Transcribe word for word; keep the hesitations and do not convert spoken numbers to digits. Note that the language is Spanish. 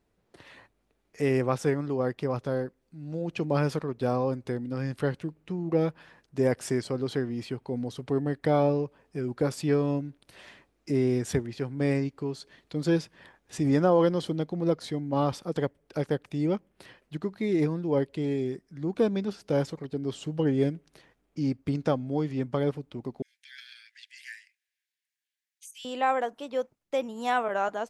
Eh, va a ser un lugar que va a estar mucho más desarrollado en términos de infraestructura, de acceso a los servicios como supermercado, educación, eh, servicios médicos. Entonces, si bien ahora no suena como la opción más atra- atractiva, yo creo que es un lugar que Luca al menos está desarrollando súper bien y pinta muy bien para el futuro. como- Sí, la verdad que yo tenía, ¿verdad?